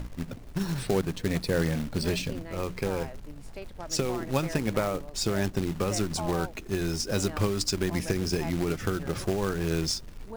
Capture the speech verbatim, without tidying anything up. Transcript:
for the Trinitarian position. Okay. So one thing about Sir Anthony Buzzard's work is, as opposed to maybe things that you would have heard before, is